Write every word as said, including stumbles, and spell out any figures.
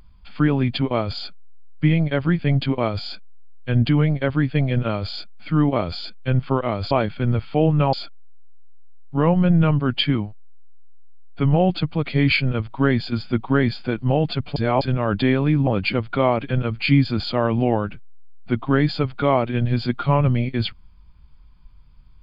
freely to us, being everything to us, and doing everything in us, through us, and for us, life in the full knowledge. Roman number two. The multiplication of grace is the grace that multiplies out in our daily knowledge of God and of Jesus our Lord. The grace of God in His economy is